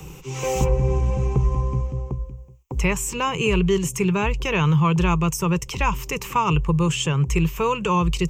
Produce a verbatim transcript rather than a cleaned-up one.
Tesla, elbilstillverkaren, har drabbats av ett kraftigt fall på börsen till följd av kritik